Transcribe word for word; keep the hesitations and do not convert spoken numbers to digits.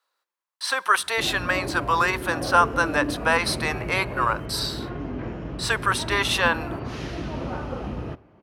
Superstition means a belief in something that's based in ignorance. Superstition